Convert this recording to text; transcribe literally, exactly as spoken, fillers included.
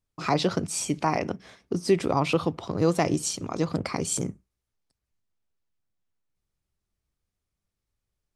还是很期待的。就最主要是和朋友在一起嘛，就很开心。